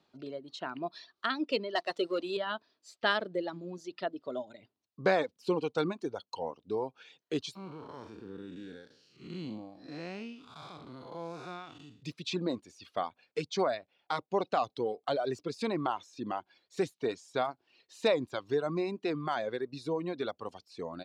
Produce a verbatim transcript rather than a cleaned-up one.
diciamo, anche nella categoria star della musica di colore. Beh, sono totalmente d'accordo e ci... difficilmente si fa, e cioè ha portato all'espressione massima se stessa senza veramente mai avere bisogno dell'approvazione.